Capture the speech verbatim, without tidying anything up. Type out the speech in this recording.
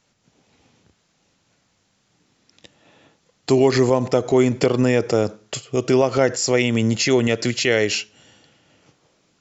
Тоже вам такой интернета, то ты лагать своими ничего не отвечаешь.